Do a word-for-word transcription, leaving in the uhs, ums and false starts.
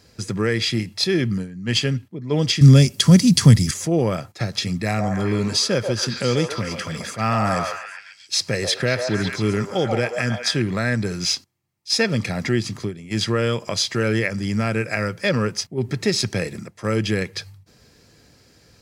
The Beresheet two moon mission would launch in late twenty twenty-four, touching down on the lunar surface in early twenty twenty-five. The spacecraft would include an orbiter and two landers. Seven countries, including Israel, Australia and the United Arab Emirates, will participate in the project.